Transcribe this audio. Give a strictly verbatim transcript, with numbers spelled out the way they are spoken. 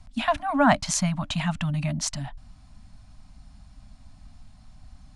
You have no right to say what you have done against her.